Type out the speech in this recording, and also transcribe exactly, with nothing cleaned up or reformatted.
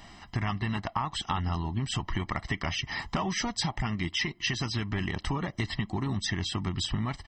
რამდენად აქვს ანალოგი მსოფლიო პრაქტიკაში. Დაუშვათ საფრანგეთში შესაძლებელია თუ არა ეთნიკური უმცირესობების მიმართ